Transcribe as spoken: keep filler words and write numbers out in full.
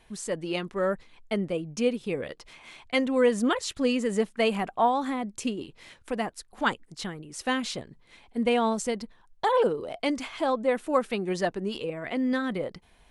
said the emperor, and they did hear it, and were as much pleased as if they had all had tea, for that's quite the Chinese fashion. And they all said, "Oh," and held their forefingers up in the air and nodded.